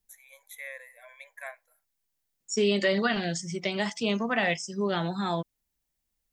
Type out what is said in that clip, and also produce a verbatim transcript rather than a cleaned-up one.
Sí, bien chévere, a mí me encanta. Sí, entonces bueno, no sé si tengas tiempo para ver si jugamos ahora.